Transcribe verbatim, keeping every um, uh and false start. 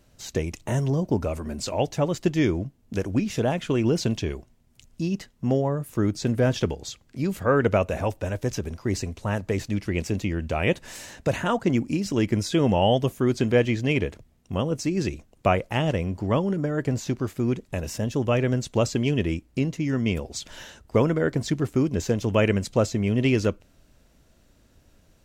state, and local governments all tell us to do that we should actually listen to. Eat more fruits and vegetables. You've heard about the health benefits of increasing plant-based nutrients into your diet, but how can you easily consume all the fruits and veggies needed? Well, it's easy. By adding Grown American Superfood and Essential Vitamins Plus Immunity into your meals. Grown American Superfood and Essential Vitamins Plus Immunity is a